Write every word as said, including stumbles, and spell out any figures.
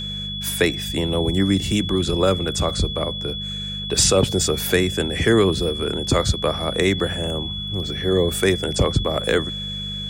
faith. You know, when you read Hebrews eleven, it talks about the the substance of faith and the heroes of it. And it talks about how Abraham was a hero of faith. And it talks about every